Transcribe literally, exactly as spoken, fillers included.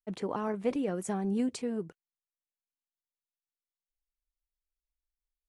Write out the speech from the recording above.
to our videos on YouTube.